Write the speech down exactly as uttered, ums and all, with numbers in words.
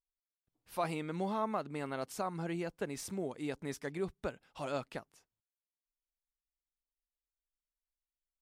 Fahim Mohammad menar att samhörigheten i små etniska grupper har ökat.